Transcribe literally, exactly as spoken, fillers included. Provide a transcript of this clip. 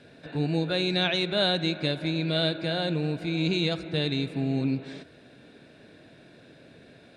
يحكم بين عبادك فيما كانوا فيه يختلفون